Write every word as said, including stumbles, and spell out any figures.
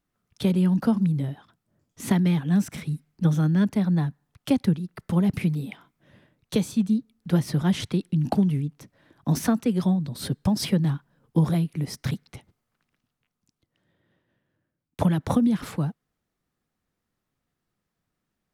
qu'elle est encore mineure. Sa mère l'inscrit dans un internat catholique pour la punir. Cassidy doit se racheter une conduite en s'intégrant dans ce pensionnat aux règles strictes. Pour la première fois,